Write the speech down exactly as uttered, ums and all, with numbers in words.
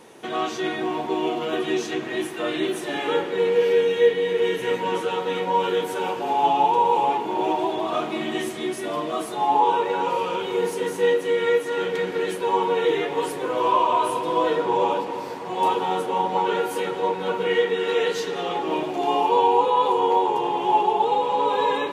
Нашему Господи предстоит церкви, видя глазами молится Богу, ангели с ним славословия, и все святые церкви Христовы Ему здравствуют. О нас помолят всех умно привечного Бога.